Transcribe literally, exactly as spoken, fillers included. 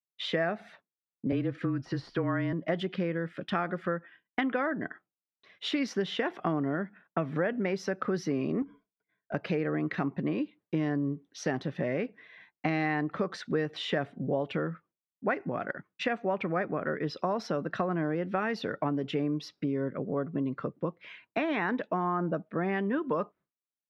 chef, native foods historian, educator, photographer, and gardener. She's the chef owner of Red Mesa Cuisine, a catering company in Santa Fe, and cooks with Chef Walter Whitewater. Chef Walter Whitewater is also the culinary advisor on the James Beard award-winning cookbook and on the brand new book,